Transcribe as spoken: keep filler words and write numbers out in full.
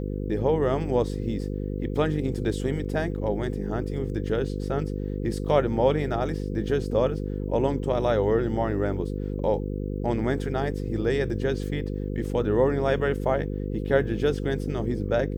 The whole realm was his. He plunged into the swimming tank or went hunting with the judge's sons. He escorted Molly and Alice, the judge's daughters, along twilight or early morning rambles. Or on winter nights, he lay at the judge's feet before the roaring library fire. He carried the judge's grandson on his back